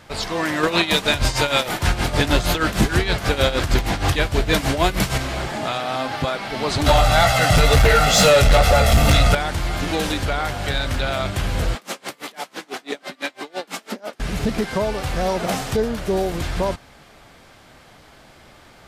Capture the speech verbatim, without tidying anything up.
Scoring early, that's uh, in the third period uh, to get within one, uh, but it wasn't long after until the Bears uh, got that lead back, two-goal lead back, and uh, captured with the empty net goal. Yeah, I think you called it, Cal. That third goal was probably